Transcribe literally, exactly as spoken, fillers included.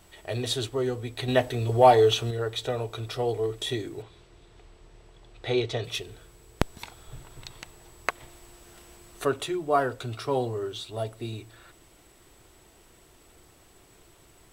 And this is where you'll be connecting the wires from your external controller to. Pay attention. For two-wire controllers like the